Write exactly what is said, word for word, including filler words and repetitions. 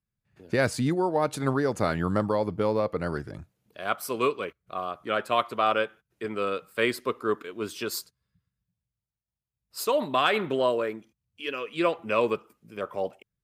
Yeah. yeah, so you were watching in real time. You remember all the build-up and everything. Absolutely. Uh, you know, I talked about it in the Facebook group. It was just so mind-blowing. You know, you don't know that they're called